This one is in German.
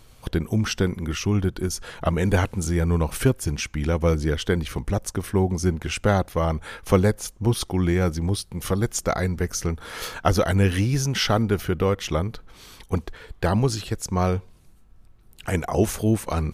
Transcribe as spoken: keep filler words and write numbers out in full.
auch den Umständen geschuldet ist. Am Ende hatten sie ja nur noch vierzehn Spieler, weil sie ja ständig vom Platz geflogen sind, gesperrt waren, verletzt, muskulär, sie mussten Verletzte einwechseln. Also eine Riesenschande für Deutschland. Und da muss ich jetzt mal einen Aufruf an